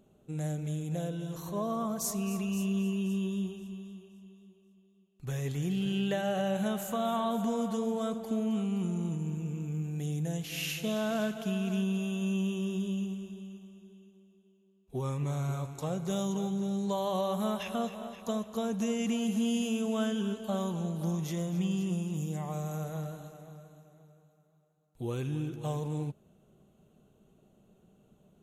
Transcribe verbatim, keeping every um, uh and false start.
من الخاسرين بل الله فاعبد وكن من الشاكرين وما قدروا الله حق قدره والأرض جميعا والأرض